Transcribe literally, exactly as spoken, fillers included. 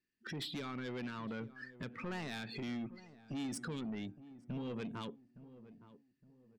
Cristiano Ronaldo, a player who he is currently more than out